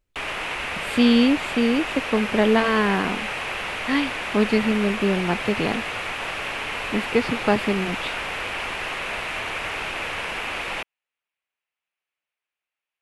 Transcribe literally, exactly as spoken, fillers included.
Sí, sí, se compra la... Ay, oye, se me olvidó el material. Es que eso fue hace mucho.